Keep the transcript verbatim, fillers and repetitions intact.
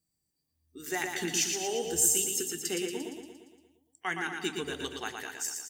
that control the seats at the table are not people that look like us.